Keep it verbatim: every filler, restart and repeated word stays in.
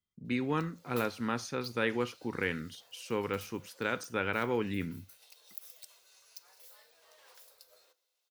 Viuen a les masses d'aigües corrents, sobre substrats de grava o llim.